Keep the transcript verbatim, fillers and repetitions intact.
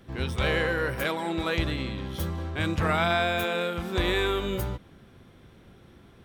'Cause they're hell on ladies and drive them